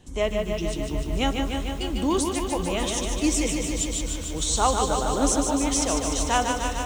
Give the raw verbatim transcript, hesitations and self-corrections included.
Matéria de Desenvolvimento, Indústria, Comércio e Serviços. O saldo da balança comercial do Estado